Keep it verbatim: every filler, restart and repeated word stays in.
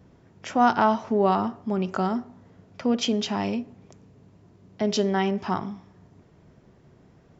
Chua Ah Huwa Monica, Toh Chin Chye and Jernnine Pang